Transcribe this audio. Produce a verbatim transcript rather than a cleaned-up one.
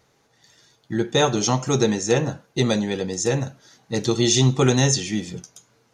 Le père de Jean-Claude Amezen, Emmanuel Amezen, est d'origine polonaise juive.